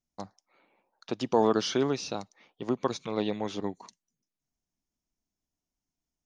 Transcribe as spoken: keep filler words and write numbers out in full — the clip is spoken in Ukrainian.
Тоді поворушилися й випорснули йому з рук.